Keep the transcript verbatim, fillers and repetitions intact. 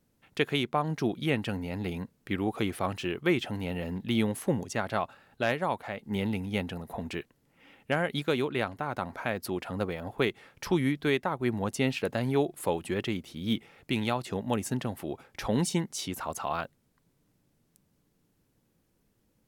这可以帮助验证年龄，比如可以防止未成年人利用父母驾照来绕开年龄验证的控制。然而，一个由两大党派组成的委员会出于对大规模监视的担忧，否决这一提议，并要求莫里森政府重新起草草案。